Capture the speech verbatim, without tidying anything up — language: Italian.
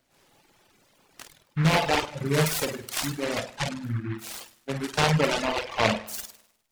Nova riesce ad uccidere Emily, vendicando la nave Colt.